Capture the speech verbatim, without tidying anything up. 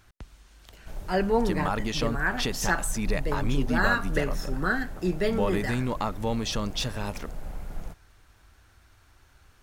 که مرگشان چه تأثیر عمیقی بر دیگران دارد. والدین و اقوامشان چقدر